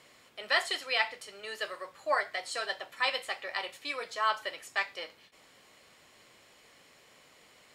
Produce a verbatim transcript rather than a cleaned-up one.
Investors reacted to news of a report that showed that the private sector added fewer jobs than expected.